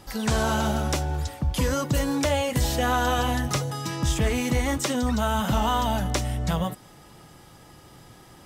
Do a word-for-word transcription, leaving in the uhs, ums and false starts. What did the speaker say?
Love, Cupid made a shot straight into my heart. Now I'm